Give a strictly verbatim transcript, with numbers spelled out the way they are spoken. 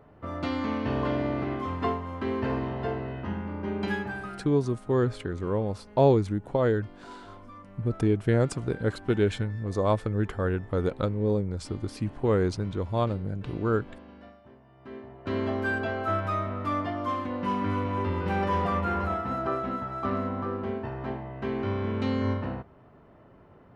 Tools of foresters are almost always required, but the advance of the expedition was often retarded by the unwillingness of the sepoys and Johanna men to work.